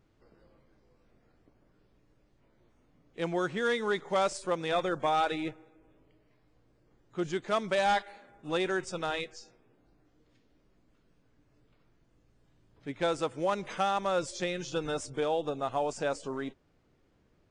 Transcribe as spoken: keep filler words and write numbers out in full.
And we're hearing requests from the other body. Could you come back later tonight? Because if one comma is changed in this bill, then the House has to read.